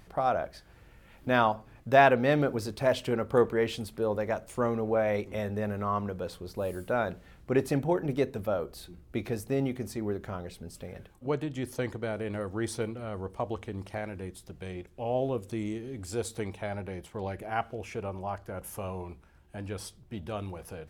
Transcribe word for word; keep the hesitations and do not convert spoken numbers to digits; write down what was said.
products. Now, that amendment was attached to an appropriations bill that got thrown away, and then an omnibus was later done. But it's important to get the votes, because then you can see where the congressmen stand. What did you think about in a recent uh, Republican candidates debate? All of the existing candidates were like, Apple should unlock that phone and just be done with it.